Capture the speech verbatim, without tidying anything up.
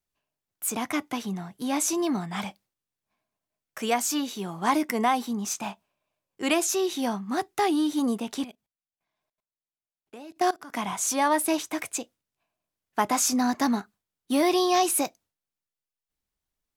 辛かった日の癒しにもなる。悔しい日を悪くない日にして、嬉しい日をもっといい日にできる。冷凍庫から幸せ一口。私のお供、油淋アイス。